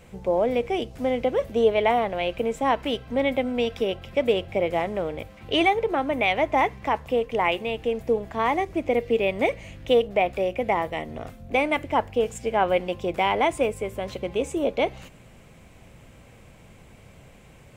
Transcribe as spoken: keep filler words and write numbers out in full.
Ball එක ඉක්මනටම දිය වෙලා යනවා. ඒක නිසා අපි ඉක්මනටම මේ කේක් එක බේක් කරගන්න ඕනේ. ඊළඟට මම නැවතත් කප් කේක් ලයින් එකෙන් තුන් කාලක් විතර පිරෙන්න කේක් බැටර් එක දාගන්නවා. දැන් අපි කප් කේක්ස් ටික oven එකේ දාලා සෙල්සියස් අංශක දෙසීයට